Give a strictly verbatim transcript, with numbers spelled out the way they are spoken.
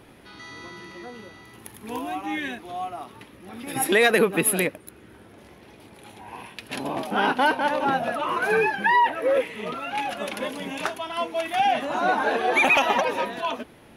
पिछलेगा देखो पिछलेगा।